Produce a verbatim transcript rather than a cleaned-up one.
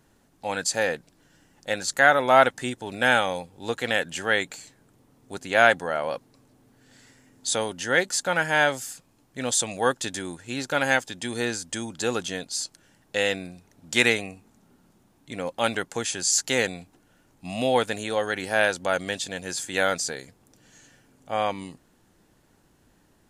on its head. And it's got a lot of people now looking at Drake with the eyebrow up. So Drake's going to have, you know, some work to do. He's going to have to do his due diligence in getting, you know, under Pusha's skin more than he already has by mentioning his fiance. Um,